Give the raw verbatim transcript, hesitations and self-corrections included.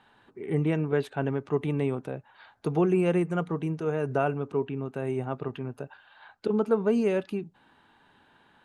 Indian veg खाने में protein नहीं होता है। तो बोल रही है अरे इतना प्रोटीन तो है, दाल में प्रोटीन होता है, यहाँ प्रोटीन होता है। तो मतलब वही है यार कि